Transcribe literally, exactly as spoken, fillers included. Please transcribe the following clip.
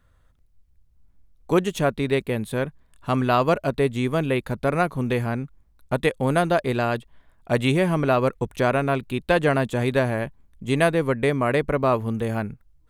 ਕੁਝ ਛਾਤੀ ਦੇ ਕੈਂਸਰ ਹਮਲਾਵਰ ਅਤੇ ਜੀਵਨ ਲਈ ਖ਼ਤਰਨਾਕ ਹੁੰਦੇ ਹਨ ਅਤੇ ਉਹਨਾਂ ਦਾ ਇਲਾਜ ਅਜਿਹੇ ਹਮਲਾਵਰ ਉਪਚਾਰਾਂ ਨਾਲ ਕੀਤਾ ਜਾਣਾ ਚਾਹੀਦਾ ਹੈ ਜਿਨ੍ਹਾਂ ਦੇ ਵੱਡੇ ਮਾੜੇ ਪ੍ਰਭਾਵ ਹੁੰਦੇ ਹਨ।